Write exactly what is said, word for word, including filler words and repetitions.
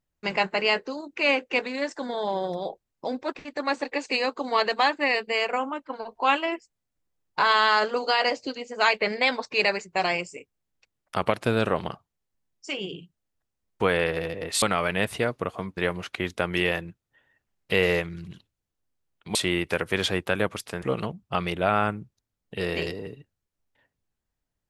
Me encantaría. Tú que, que vives como un poquito más cerca que yo, como además de, de Roma, como cuáles ah, lugares tú dices, ay, tenemos que ir a visitar a ese. Aparte de Roma, Sí. pues bueno, a Venecia, por ejemplo, tendríamos que ir también. em, si te refieres a Italia, pues, por ejemplo, ¿no? A Milán. Sí. eh,